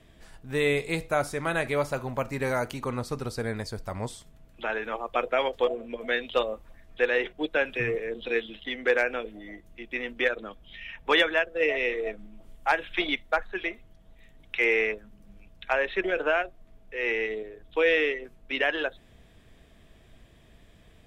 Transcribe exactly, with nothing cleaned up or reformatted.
de esta semana que vas a compartir aquí con nosotros en En Eso Estamos. Dale, nos apartamos por un momento de la disputa entre, entre el Team Verano y, y Team Invierno. Voy a hablar de Alfie Paisley, que a decir verdad eh, fue viral en las